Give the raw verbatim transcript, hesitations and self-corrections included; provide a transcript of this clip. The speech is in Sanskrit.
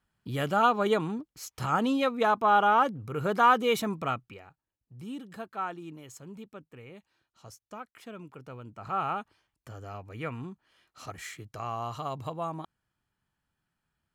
यदा वयं स्थानीयव्यापारात् बृहदादेशं प्राप्य दीर्घकालीने सन्धिपत्रे हस्ताक्षरं कृतवन्तः तदा वयं हर्षिताः अभवाम।